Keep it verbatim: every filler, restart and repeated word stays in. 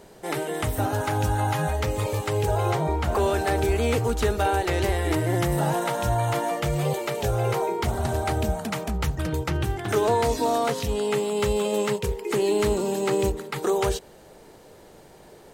Kona nili uchembalele Roboshi